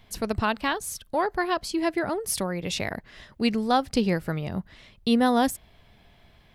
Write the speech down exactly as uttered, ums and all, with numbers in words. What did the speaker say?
for the podcast, or perhaps you have your own story to share. We'd love to hear from you. Email us